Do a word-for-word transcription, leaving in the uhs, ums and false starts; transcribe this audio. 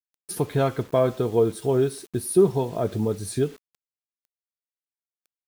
Verkehr gebaute Rolls-Royce ist so hochautomatisiert,